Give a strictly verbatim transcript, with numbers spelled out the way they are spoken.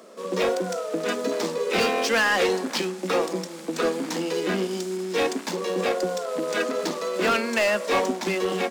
You're trying to go, go in. You never will